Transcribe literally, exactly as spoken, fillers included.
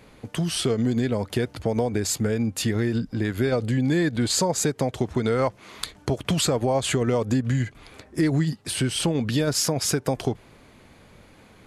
Tous mené l'enquête pendant des semaines, tiré les vers du nez de cent sept entrepreneurs pour tout savoir sur leur début. Et oui, ce sont bien cent sept entrepreneurs